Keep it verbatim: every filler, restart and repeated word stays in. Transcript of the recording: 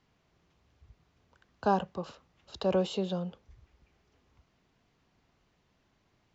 карпов второй сезон